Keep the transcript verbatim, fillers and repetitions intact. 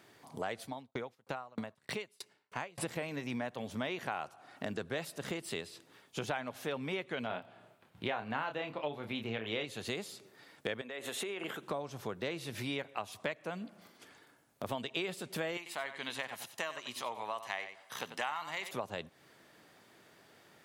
Leidsman kun je ook vertalen met gids. Hij is degene die met ons meegaat en de beste gids is. Zo zou je nog veel meer kunnen ja, nadenken over wie de Heer Jezus is. We hebben in deze serie gekozen voor deze vier aspecten. Waarvan de eerste twee, zou je kunnen zeggen, vertellen iets over wat hij gedaan heeft. Wat hij